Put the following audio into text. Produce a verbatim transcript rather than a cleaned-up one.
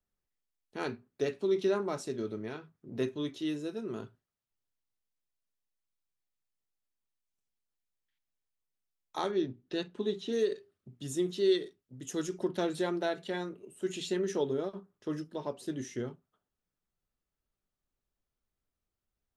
Ha, Deadpool ikiden bahsediyordum ya. Deadpool ikiyi izledin mi? Abi Deadpool iki bizimki bir çocuk kurtaracağım derken suç işlemiş oluyor. Çocukla hapse düşüyor.